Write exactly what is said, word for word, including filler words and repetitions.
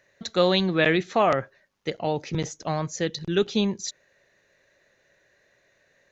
"Not going very far," the alchemist answered, looking straight